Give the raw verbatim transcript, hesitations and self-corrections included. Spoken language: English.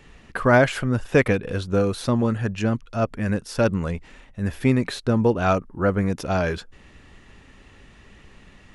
crashed from the thicket as though someone had jumped up in it suddenly, and the phoenix stumbled out, rubbing its eyes.